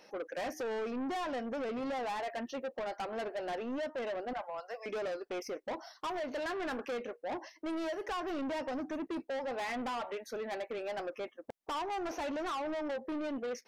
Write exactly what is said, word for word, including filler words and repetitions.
கொடுக்குறேன். சோ இந்தியால இருந்து வெளியில வேற கண்ட்ரிக்கு போன தமிழர்கள் நிறைய பேரை வந்து நம்ம வந்து வீடியோல வந்து பேசியிருப்போம். அவங்க இதெல்லாமே நம்ம கேட்டிருப்போம். நீங்க எதுக்காக இந்தியாவுக்கு வந்து திருப்பி போக வேண்டாம் அப்படின்னு சொல்லி நினைக்கிறீங்க நம்ம கேட்டிருப்போம். அவங்கவுங்க சைட்ல இருந்து அவங்கவுங்க ஒப்பீனியன் பேஸ்